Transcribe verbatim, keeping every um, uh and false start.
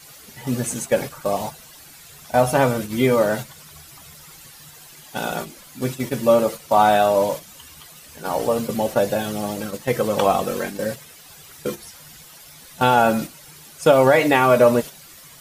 And this is going to crawl. I also have a viewer, um, which you could load a file, and I'll load the multi-demo, and it'll take a little while to render. Oops. Um, so right now it only